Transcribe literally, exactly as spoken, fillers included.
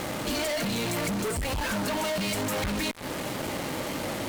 Yeah, yeah, we'll see how come with it.